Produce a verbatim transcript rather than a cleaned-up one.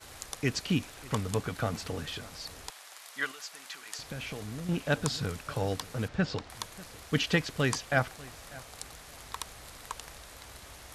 It's Keith from the Book of Constellations. You're listening to a special mini-episode called An Epistle, which takes place after